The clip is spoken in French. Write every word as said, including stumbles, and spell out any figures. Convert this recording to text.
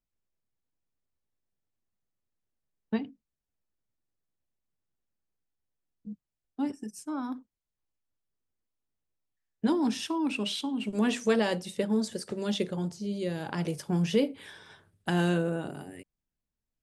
Oui, ouais, c'est ça, hein. Non, on change, on change. Moi, je vois la différence parce que moi, j'ai grandi euh, à l'étranger. Euh,